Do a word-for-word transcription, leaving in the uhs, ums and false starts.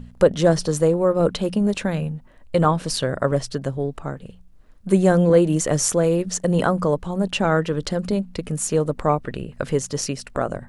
But just as they were about taking the train, an officer arrested the whole party. The young ladies as slaves and the uncle upon the charge of attempting to conceal the property of his deceased brother.